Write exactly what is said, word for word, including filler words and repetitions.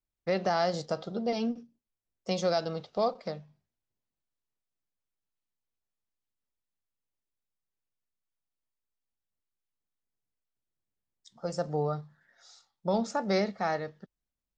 Verdade, tá tudo bem. Tem jogado muito pôquer? Coisa boa. Bom saber, cara.